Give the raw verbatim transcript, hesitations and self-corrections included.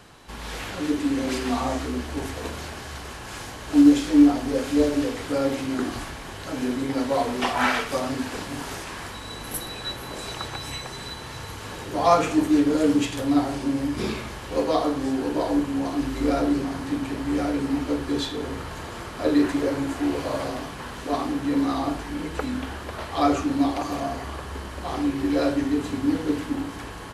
التي هي من معاقل الكفر، أن يجتمع بأكياد أكبادنا الذين بعضوا عن أوطانهم وعاشوا في غير مجتمعهم وبعدوا وبعدوا عن ديارهم، عن تلك الديار المقدسة التي ألفوها، وعن الجماعات التي عاشوا معها، وعن البلاد التي نبتوا